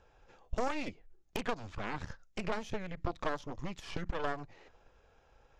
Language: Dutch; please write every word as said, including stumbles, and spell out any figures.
Hoi, ik had een vraag. Ik luister jullie podcast nog niet super lang